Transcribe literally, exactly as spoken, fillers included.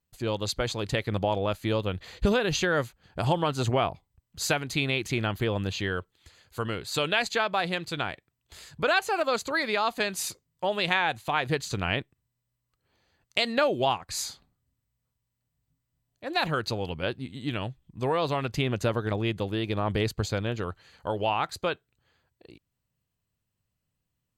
field, especially taking the ball to left field, and he'll hit a share of home runs as well. seventeen, eighteen I'm feeling this year for Moose. So nice job by him tonight. But outside of those three, the offense only had five hits tonight and no walks. And that hurts a little bit. You, you know, the Royals aren't a team that's ever going to lead the league in on-base percentage or or walks, but